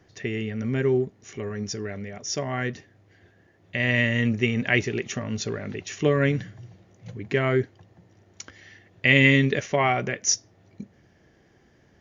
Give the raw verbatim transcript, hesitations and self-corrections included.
Te in the middle, fluorines around the outside, and then eight electrons around each fluorine. Here we go. And a fire that's